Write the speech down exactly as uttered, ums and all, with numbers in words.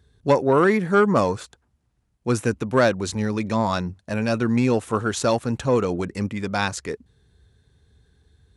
What worried her most was that the bread was nearly gone, and another meal for herself and Toto would empty the basket.